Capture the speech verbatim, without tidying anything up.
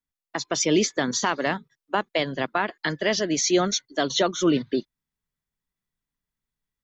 Especialista en sabre, va prendre part en tres edicions dels Jocs Olímpics.